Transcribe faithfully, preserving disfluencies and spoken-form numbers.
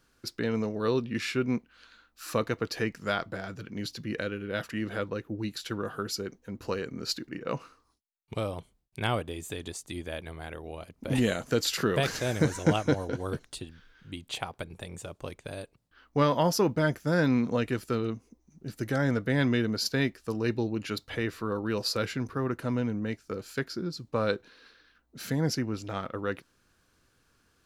band in the world, you shouldn't fuck up a take that bad that it needs to be edited after you've had like weeks to rehearse it and play it in the studio. Well, nowadays they just do that no matter what. But yeah, that's true. Back then it was a lot more work to be chopping things up like that. Well, also back then, like if the if the guy in the band made a mistake, the label would just pay for a real session pro to come in and make the fixes. But Fantasy was not a regular.